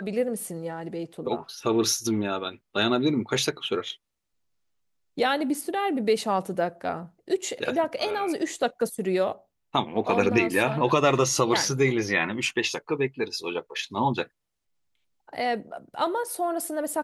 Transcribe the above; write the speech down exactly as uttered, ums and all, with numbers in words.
bilir misin yani Beytullah? Çok sabırsızım ya ben. Dayanabilir miyim? Kaç dakika sürer? Yani bir sürer bir beş altı dakika. üç Ya, dakika en az e, üç dakika sürüyor. tamam o kadar Ondan değil ya. O sonra kadar da yani sabırsız değiliz yani. Üç beş dakika bekleriz ocak başında. Ne olacak? e, ama sonrasında mesela